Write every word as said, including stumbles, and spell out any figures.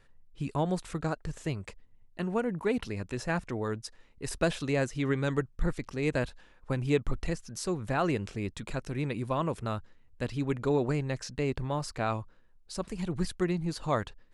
He almost forgot to think, and wondered greatly at this afterwards, especially as he remembered perfectly that when he had protested so valiantly to Katerina Ivanovna that he would go away next day to Moscow, something had whispered in his heart